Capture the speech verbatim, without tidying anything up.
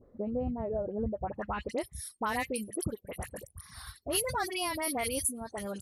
வெங்கையா நாயுடு அவர்கள் இந்த படத்தை பார்த்துட்டு பாராட்டு என்பது குறிப்பிடத்தக்கது. இந்த மாதிரியான நிறைய சினிமா தகவல்